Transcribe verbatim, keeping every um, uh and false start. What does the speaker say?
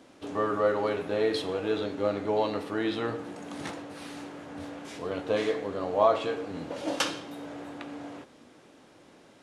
Bird right away today, so it isn't going to go in the freezer. We're going to take it, we're going to wash it, and